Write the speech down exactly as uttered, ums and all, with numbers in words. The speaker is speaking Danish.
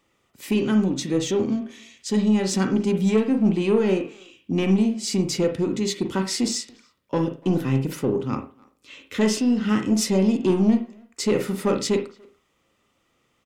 finder motivationen, så hænger det sammen med det virke, hun lever af, nemlig sin terapeutiske praksis og en række foredrag. Christel har en særlig evne til at få folk til at